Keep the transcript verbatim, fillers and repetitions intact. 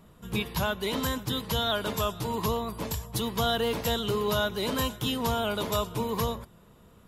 पिठा देना जुगाड़ बाबू हो, जुबारे कलुआ देना किवाड़ बाबू हो।